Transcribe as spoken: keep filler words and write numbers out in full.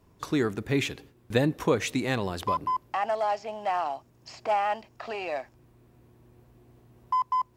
clear of the patient. Then push the Analyze button. Analyzing now. Stand clear.